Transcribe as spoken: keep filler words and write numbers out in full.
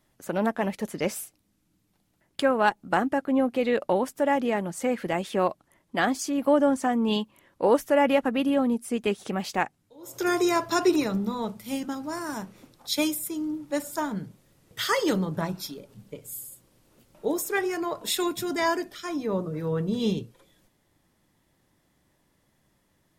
その中の一つです。今日は万博におけるオーストラリアの政府代表ナンシー・ゴードンさんにオーストラリアパビリオンについて聞きました。オーストラリアパビリオンのテーマは Chasing the Sun、 太陽の大地へです。オーストラリアの象徴である太陽のように